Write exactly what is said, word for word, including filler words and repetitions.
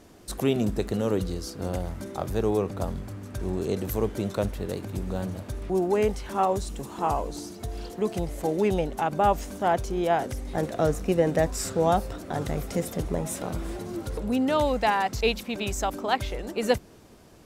Screening technologies uh, are very welcome to a developing country like Uganda. We went house to house looking for women above thirty years. And I was given that swab and I tested myself. We know that H P V self-collection is a